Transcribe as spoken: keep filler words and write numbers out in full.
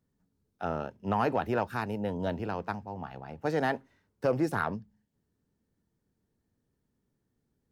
เอ่อน้อยกว่าที่เราคาดนิดนึงเงินที่เราตั้งเป้าหมายไว้เพราะฉะนั้นเทอมที่สาม